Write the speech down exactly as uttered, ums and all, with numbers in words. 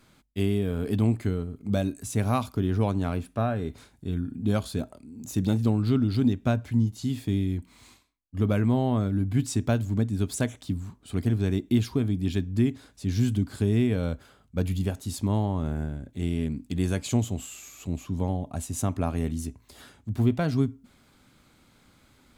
Et, euh, et donc, euh, bah, c'est rare que les joueurs n'y arrivent pas. Et, et d'ailleurs, c'est, c'est bien dit dans le jeu, le jeu n'est pas punitif. Et globalement, euh, le but, c'est pas de vous mettre des obstacles qui vous, sur lesquels vous allez échouer avec des jets de dés. C'est juste de créer euh, bah, du divertissement. Euh, et, et les actions sont, sont souvent assez simples à réaliser. Vous pouvez pas jouer...